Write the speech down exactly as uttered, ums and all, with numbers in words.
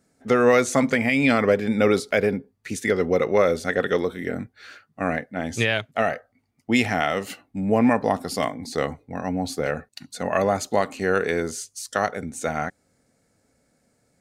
There was something hanging on it, but I didn't notice. I didn't piece together what it was. I got to go look again. All right. Nice. Yeah. All right. We have one more block of songs, so we're almost there. So our last block here is Scott and Zach.